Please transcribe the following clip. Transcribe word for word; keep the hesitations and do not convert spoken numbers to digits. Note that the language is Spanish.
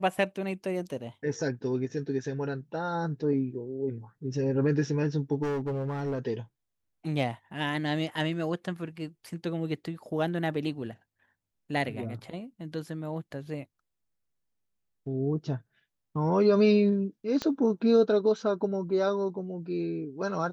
pasarte una historia entera. Exacto, porque siento que se demoran tanto y, bueno, y se- de repente se me hace un poco como más latero. Ya, ah, no, a mí, a mí me gustan porque siento como que estoy jugando una película larga, Ya. ¿cachai? Entonces me gusta, sí. Pucha. No, yo a mí, eso porque otra cosa como que hago, como que, bueno,